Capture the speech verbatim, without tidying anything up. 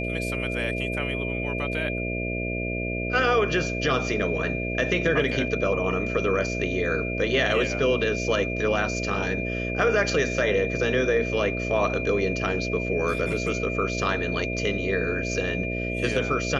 missed some of that. Can you tell me a little bit more about that? Oh, just John Cena won. I think they're going to okay. keep the belt on him for the rest of the year. But yeah, it yeah. was billed as like the last time. I was actually excited because I know they've like fought a billion times before, but this was the first time in like ten years, and yeah. it's the first time